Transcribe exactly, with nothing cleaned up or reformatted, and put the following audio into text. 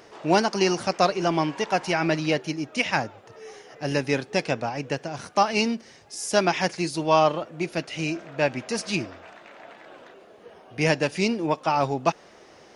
ونقل الخطر إلى منطقة عمليات الاتحاد الذي ارتكب عدة أخطاء سمحت للزوار بفتح باب التسجيل بهدف وقعه